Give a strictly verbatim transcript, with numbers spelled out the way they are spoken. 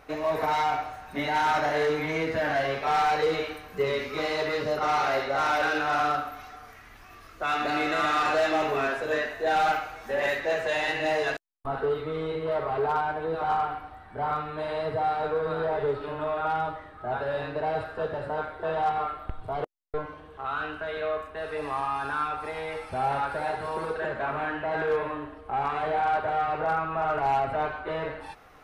मुखा निनादैवी चढ़ैकाली दिग्गे विशताय दारणा तन्निनादमभुश्रित्य दैत्यसैन्य मतिवीर्य बलान्विता ब्रह्मे जागुह्य विष्णुना तदेन्द्रश्च च शक्तया आन्तयोक्त विमानाग्रे साक्षात्सूत्रकमण्डलो आयाता ब्रह्मणा शक्तिर्